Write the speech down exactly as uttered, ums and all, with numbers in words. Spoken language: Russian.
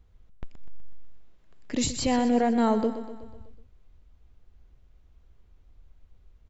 Криштиану Роналду